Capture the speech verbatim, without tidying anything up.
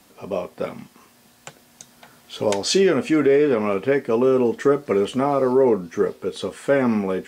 about them. So I'll see you in a few days. I'm going to take a little trip, but it's not a road trip. It's a family